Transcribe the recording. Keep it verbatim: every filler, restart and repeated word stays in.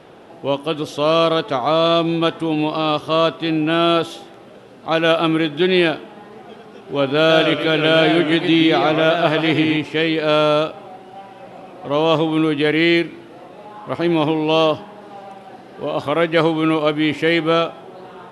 وقد صارت عامة مؤاخاة الناس على أمر الدنيا، وذلك لا يجدي على أهله شيئا. رواه ابن جرير رحمه الله، وأخرجه ابن أبي شيبة